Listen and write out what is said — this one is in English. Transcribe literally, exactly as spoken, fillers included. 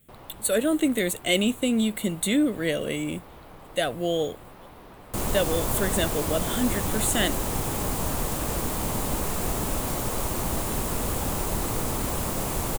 So I don't think there's anything you can do, really, that will, that will, for example, one hundred percent